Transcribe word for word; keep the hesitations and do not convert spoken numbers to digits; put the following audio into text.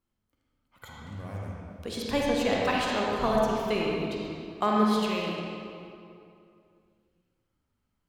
I can't remember either. But just place on the street, like restaurant quality food on the street.